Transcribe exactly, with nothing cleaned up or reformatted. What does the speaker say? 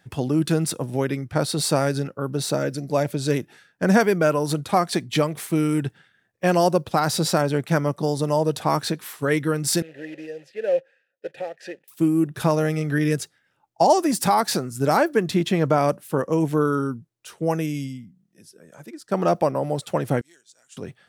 pollutants, avoiding pesticides and herbicides and glyphosate and heavy metals and toxic junk food and all the plasticizer chemicals and all the toxic fragrance ingredients, you know, the toxic food coloring ingredients, all of these toxins that I've been teaching about for over twenty, I think it's coming up on almost twenty-five years, actually.